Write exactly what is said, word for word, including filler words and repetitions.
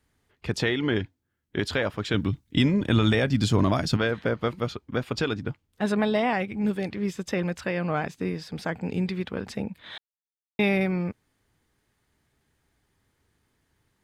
kan tale med øh, træer for eksempel inden, eller lærer de det så undervejs? Og hvad, hvad, hvad, hvad, hvad fortæller de der? Altså man lærer ikke nødvendigvis at tale med træer undervejs. Det er som sagt en individuel ting. Øhm